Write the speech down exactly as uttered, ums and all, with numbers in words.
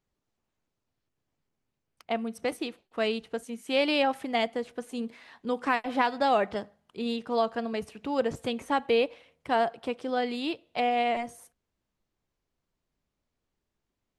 É muito específico. Aí, tipo assim, se ele alfineta, tipo assim, no cajado da horta e coloca numa estrutura, você tem que saber que, a- que aquilo ali é